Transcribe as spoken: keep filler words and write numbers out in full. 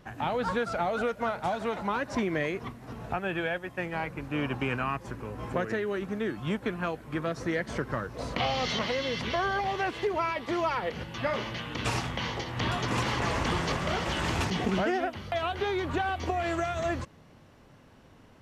I was just, I was with my, I was with my teammate. I'm going to do everything I can do to be an obstacle. Well, I tell you what you can do. You can help give us the extra carts. Oh, it's my heaviest bird. Oh, that's too high, too high. Go. Yeah. Hey, I'll do your job for you, Rutledge.